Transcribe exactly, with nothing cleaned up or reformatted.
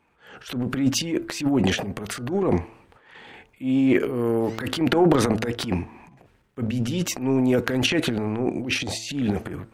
чтобы прийти к сегодняшним процедурам и э, каким-то образом таким победить, ну, не окончательно, но очень сильно